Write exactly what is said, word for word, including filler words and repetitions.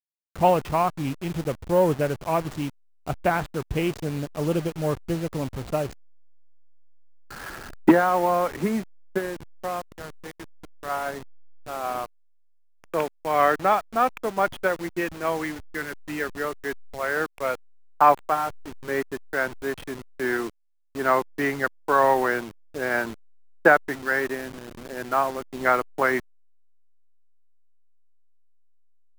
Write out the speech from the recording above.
college hockey into the pros that it's obviously a faster pace and a little bit more physical and precise? Yeah, well, he's been probably our biggest surprise uh, so far. Not not so much that we didn't know he was going to be a real good player, but how fast he's made the transition to, you know, being a pro and, and stepping right in and, and not looking out of place.